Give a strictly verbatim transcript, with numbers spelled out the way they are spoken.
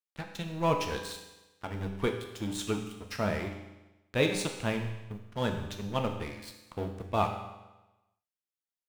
Captain Rogers, having equipped two sloops for trade, Davis obtained employment in one of these, called the Buck.